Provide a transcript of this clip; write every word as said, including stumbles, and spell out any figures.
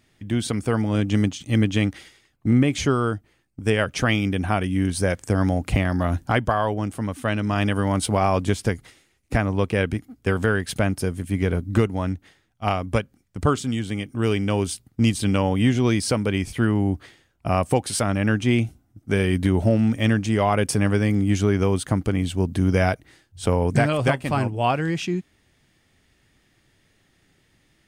do some thermal image, imaging, make sure they are trained in how to use that thermal camera. I borrow one from a friend of mine every once in a while just to kind of look at it. They're very expensive if you get a good one. Uh, but the person using it really knows, needs to know. Usually somebody through uh, Focus on Energy, they do home energy audits and everything. Usually those companies will do that. So that, that can find help. Water issues?